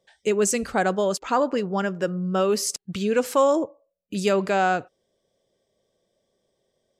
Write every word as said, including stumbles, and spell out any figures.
It was incredible. It was probably one of the most beautiful yoga